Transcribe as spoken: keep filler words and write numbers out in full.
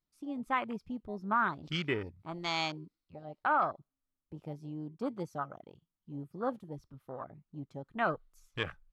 see inside these people's minds. He did. And then you're like, oh, because you did this already. You've lived this before. You took notes. Yeah.